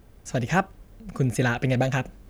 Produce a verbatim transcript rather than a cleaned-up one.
สวัสดีครับคุณศิระเป็นไงบ้างครับ